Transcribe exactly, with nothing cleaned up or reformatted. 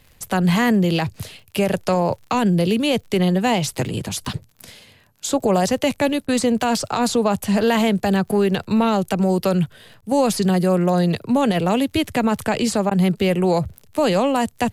Stan hännillä, kertoo Anneli Miettinen Väestöliitosta. Sukulaiset ehkä nykyisin taas asuvat lähempänä kuin maaltamuuton vuosina, jolloin monella oli pitkä matka isovanhempien luo. Voi olla, että